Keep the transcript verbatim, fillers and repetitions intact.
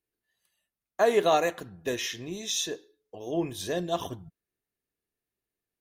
Ayɣer iqeddacen-is ɣunzan axeddim.